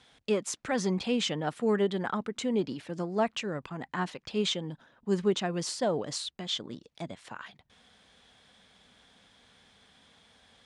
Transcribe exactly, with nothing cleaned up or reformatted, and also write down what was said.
Its presentation afforded an opportunity for the lecture upon affectation with which I was so especially edified.